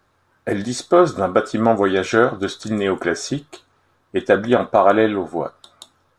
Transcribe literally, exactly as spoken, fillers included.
Elle dispose d'un bâtiment voyageurs de style néoclassique, établi en parallèle aux voies.